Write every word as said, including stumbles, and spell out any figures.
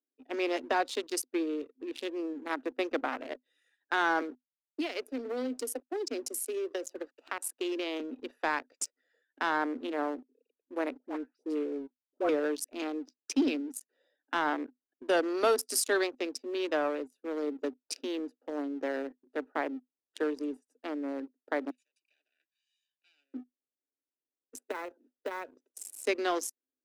I mean, it that should just be you shouldn't have to think about it. Um, yeah, it's been really disappointing to see the sort of cascading effect, um, you know, when it comes to players and teams. Um, the most disturbing thing to me, though, is really the teams pulling their their pride jerseys and their pride. That that signals